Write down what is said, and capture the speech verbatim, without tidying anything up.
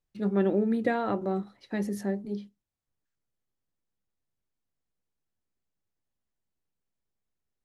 noch meine Omi da, aber ich weiß es halt nicht.